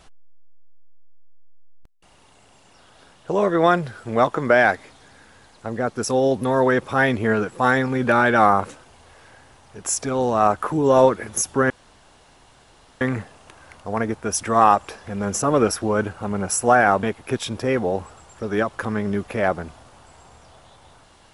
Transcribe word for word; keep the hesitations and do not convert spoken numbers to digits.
Hello everyone, and welcome back. I've got this old Norway pine here that finally died off. It's still uh, cool out in spring. I want to get this dropped, and then some of this wood I'm going to slab, make a kitchen table for the upcoming new cabin.